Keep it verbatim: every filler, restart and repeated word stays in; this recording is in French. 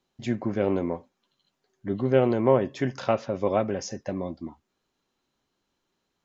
Du Gouvernement ? Le Gouvernement est ultra favorable à cet amendement.